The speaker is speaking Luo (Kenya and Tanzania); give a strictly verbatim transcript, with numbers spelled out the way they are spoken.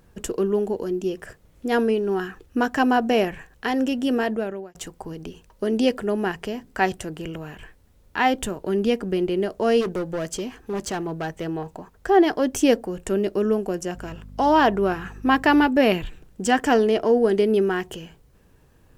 to oluongo Ondiek. Nyaminwa, maka maber, an gi gima adwaro wacho kodi. Ondiek nomake kaito gilwar. Aito Ondiek bende ne oidho boche mochamo bathe moko. Kane otieko to ne oluongo Jakal. Owadwa, maka maber. Jakal ne owuonde ni make.